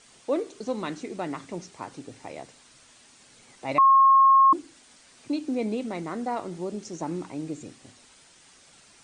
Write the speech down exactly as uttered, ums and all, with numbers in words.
und so manche Übernachtungsparty gefeiert. Bei der knieten wir nebeneinander und wurden zusammen eingesegnet.